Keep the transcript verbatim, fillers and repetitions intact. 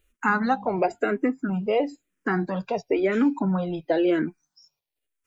Habla con bastante fluidez tanto el castellano como el italiano.